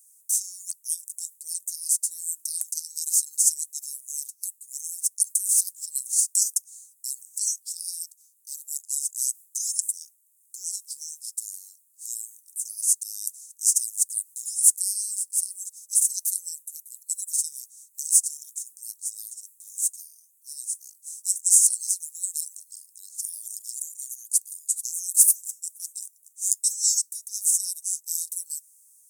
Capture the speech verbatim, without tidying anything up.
two of the big broadcast here, downtown Madison Civic Media World headquarters, intersection of State and Fairchild, on what is a beautiful Boy George Day here across uh, the state of Wisconsin. Blue skies, sombers. Let's turn the camera on quick one. Maybe we can see the, no, it's still a little too bright to see the actual blue sky. Well, that's fine. If the sun is at a weird angle now. It's yeah, a little, a little overexposed. Overexposed. And a lot of people have said uh, during my